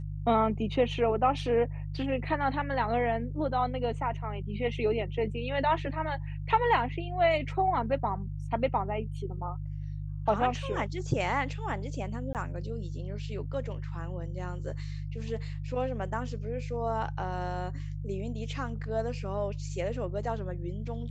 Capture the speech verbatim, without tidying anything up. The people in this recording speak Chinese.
嗯，的确是。我当时就是看到他们两个人落到那个下场，也的确是有点震惊。因为当时他们他们俩是因为春晚被绑才被绑在一起的吗？好像春晚之前，春晚之前他们两个就已经就是有各种传闻这样子，就是说什么当时不是说呃李云迪唱歌的时候写了首歌叫什么云中